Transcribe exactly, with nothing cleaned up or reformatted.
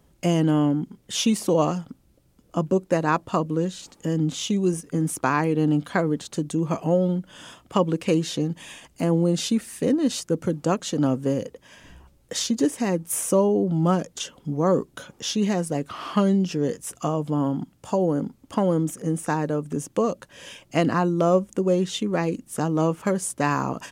And um, she saw a book that I published, and she was inspired and encouraged to do her own publication. And when she finished the production of it, she just had so much work. She has like hundreds of um, poem poems inside of this book. And I love the way she writes. I love her style.